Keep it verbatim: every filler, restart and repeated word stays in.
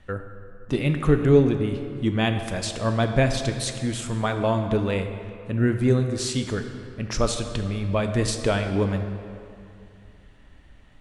The incredulity you manifest are my best excuse for my long delay in revealing the secret entrusted to me by this dying woman.